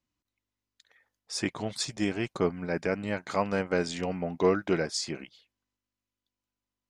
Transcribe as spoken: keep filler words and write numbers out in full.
C'est considéré comme la dernière grande invasion mongole de la Syrie.